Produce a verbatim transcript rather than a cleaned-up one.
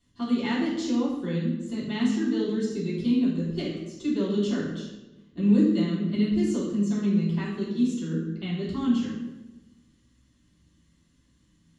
How the abbot Ceolfrid sent master builders to the king of the Picts to build a church, and with them an epistle concerning the Catholic Easter and the tonsure.